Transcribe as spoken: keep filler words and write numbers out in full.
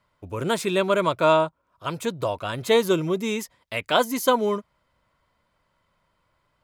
खबर नाशिल्लें मरे म्हाका आमच्या दोगांयचेय जल्मदीस एकाच दिसा म्हूण!